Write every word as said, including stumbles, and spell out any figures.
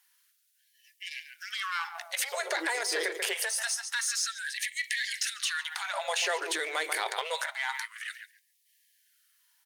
If you went back, hang on a second, Keith, that's, that's, that's the size. If you whip out your toucher and you put it on my shoulder during makeup, I'm not going to be happy with you.